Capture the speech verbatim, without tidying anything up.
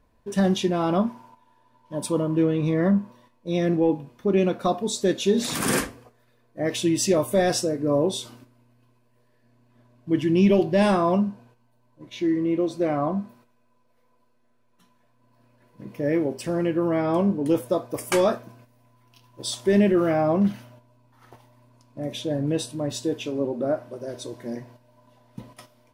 tension on them. That's what I'm doing here. And we'll put in a couple stitches. Actually, you see how fast that goes. With your needle down, make sure your needle's down. Okay, we'll turn it around. We'll lift up the foot. We'll spin it around. Actually, I missed my stitch a little bit, but that's okay.